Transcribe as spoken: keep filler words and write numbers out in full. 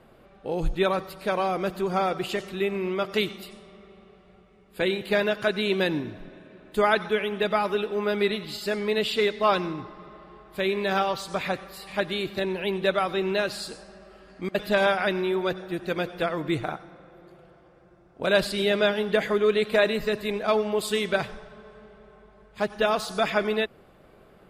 أهدرت كرامتها بشكل مقيت، فإن كان قديماً تعد عند بعض الأمم رجساً من الشيطان، فإنها أصبحت حديثاً عند بعض الناس متاعاً يتمتع بها، ولا سيما عند حلول كارثة أو مصيبة، حتى أصبح من